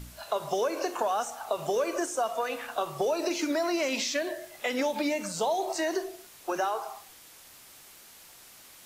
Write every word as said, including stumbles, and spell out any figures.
Avoid the cross, avoid the suffering, avoid the humiliation, and you'll be exalted without